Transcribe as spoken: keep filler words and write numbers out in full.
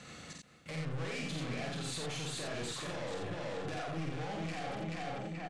enrage you as a social status quo that we won't have, we have, we have